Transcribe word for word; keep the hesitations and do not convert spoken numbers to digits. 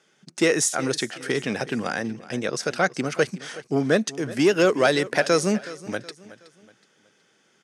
Der ist Unrestricted Free Agent, der hatte nur einen Einjahresvertrag. Dementsprechend im Moment wäre Riley Patterson, Moment,